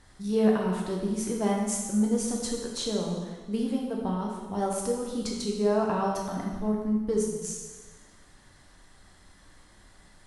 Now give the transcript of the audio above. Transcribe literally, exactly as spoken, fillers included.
Year after these events, the minister took a chill, leaving the bath while still heated to go out on important business.